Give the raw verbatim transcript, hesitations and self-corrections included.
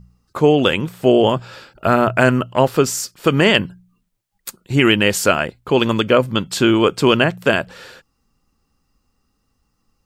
calling for uh, an office for men here in S A, calling on the government to uh, to enact that.